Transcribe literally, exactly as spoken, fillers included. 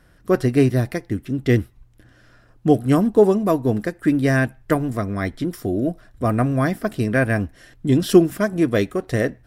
có thể gây ra các triệu chứng trên. Một nhóm cố vấn bao gồm các chuyên gia trong và ngoài chính phủ vào năm ngoái phát hiện ra rằng những xung phát như vậy có thể